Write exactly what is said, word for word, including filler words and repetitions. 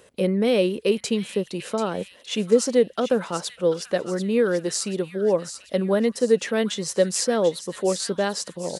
In May eighteen fifty-five, she visited other hospitals that were nearer the seat of war and went into the trenches themselves before Sebastopol.